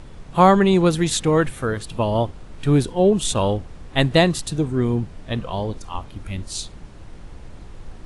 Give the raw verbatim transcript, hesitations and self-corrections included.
Harmony was restored first of all to his own soul, and thence to the room and all its occupants.